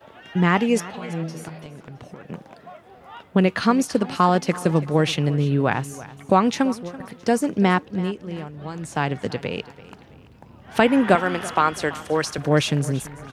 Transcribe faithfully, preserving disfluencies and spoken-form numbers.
Maddie is pointing to something important. When it comes to the politics of abortion in the U S, Guangcheng's work doesn't map neatly on one side of the debate. Fighting government-sponsored forced abortions in